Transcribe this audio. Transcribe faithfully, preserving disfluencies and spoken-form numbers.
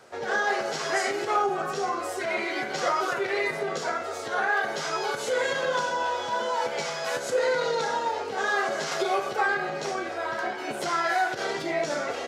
Ain't no one's gonna save you. God speaks about the strength. I want you alive, you alive. Go find it for your life. Desire, get up.